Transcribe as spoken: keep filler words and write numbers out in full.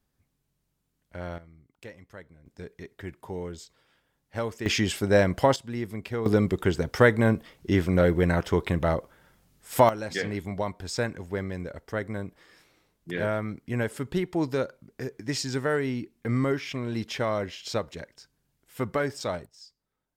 um, getting pregnant, that it could cause health issues for them, possibly even kill them because they're pregnant, even though we're now talking about far less yeah. than even one percent of women that are pregnant. Yeah. Um, you know, for people that uh, this is a very emotionally charged subject for both sides.